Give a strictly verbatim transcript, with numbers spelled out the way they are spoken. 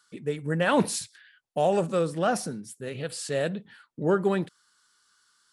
they renounce all of those lessons. They have said, we're going to